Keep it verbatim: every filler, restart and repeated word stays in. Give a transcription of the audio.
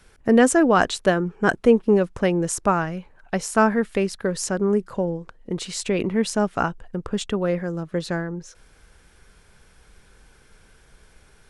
And as I watched them, not thinking of playing the spy, I saw her face grow suddenly cold, and she straightened herself up and pushed away her lover's arms.